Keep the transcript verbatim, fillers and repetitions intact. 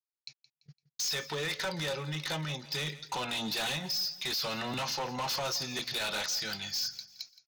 Se puede cambiar únicamente con engines, que son una forma fácil de crear acciones.